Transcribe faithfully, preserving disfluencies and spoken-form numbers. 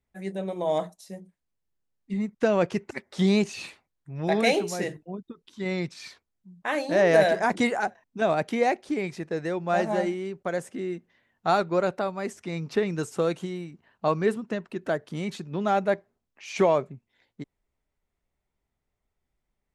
a vida no norte? Então, aqui tá quente, Tá muito, mas quente? muito quente. É, aqui Ainda? aqui a não, aqui é quente, entendeu, mas Aham. aí parece que agora tá mais quente ainda, só que ao mesmo tempo que tá quente, do nada chove.